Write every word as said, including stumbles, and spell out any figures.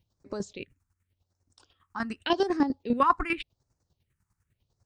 per state. On the other hand, evaporation